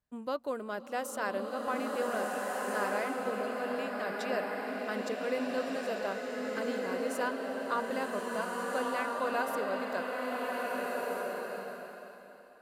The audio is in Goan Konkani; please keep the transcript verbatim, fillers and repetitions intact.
कुंभकोणमांतल्या सारंगपाणी देवळांत नारायण कोमलवल्ली नाचियार हांचे कडेन लग्न जाता आनी ह्या दिसा आपल्या भक्तांक कल्याण कोला सेवा दिता.